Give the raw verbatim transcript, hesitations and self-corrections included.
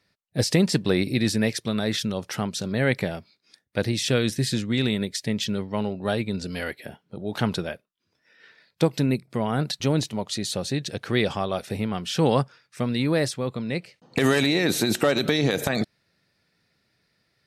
Ostensibly, it is an explanation of Trump's America, but he shows this is really an extension of Ronald Reagan's America, but we'll come to that. Doctor Nick Bryant joins Democracy Sausage, a career highlight for him, I'm sure, from the U S. Welcome, Nick. It really is. It's great to be here. Thanks.